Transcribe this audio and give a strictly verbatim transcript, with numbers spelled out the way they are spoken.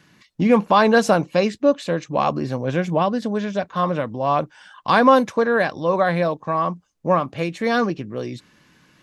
You can find us on Facebook, search Wobblies and Wizards. Wobblies and Wizards dot com is our blog. I'm on Twitter at Logar Hale Crom. We're on Patreon. We could really use